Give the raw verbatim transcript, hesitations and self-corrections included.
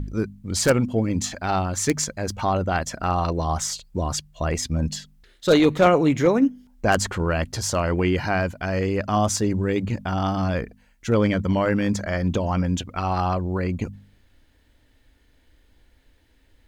the seven point six as part of that uh, last last placement. So you're currently drilling? That's correct. So we have a R C rig uh, drilling at the moment and diamond uh, rig.